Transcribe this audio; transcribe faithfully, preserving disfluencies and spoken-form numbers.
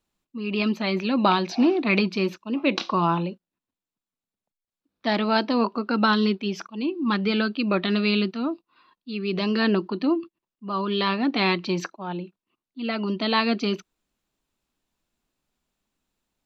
Medium సైజులో బాల్స్ని ready చేసుకొని పెట్టుకోవాలి. తర్వాత ఒక్కొక్క బాల్ని తీసుకొని మధ్యలోకి బొటన వేలుతో ఈ విధంగా నొక్కుతూ బౌల్ లాగా తయారు చేసుకోవాలి. ఇలా గుంతలాగా చేసు